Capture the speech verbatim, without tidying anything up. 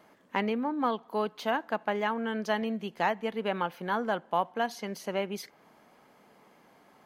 Anem amb el cotxe cap allà on ens han indicat i arribem al final del poble sense haver vist.